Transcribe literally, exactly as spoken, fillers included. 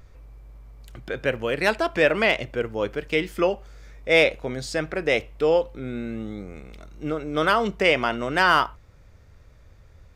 per, per voi. In realtà per me è per voi, perché il flow è, come ho sempre detto, mh, non, non ha un tema, non ha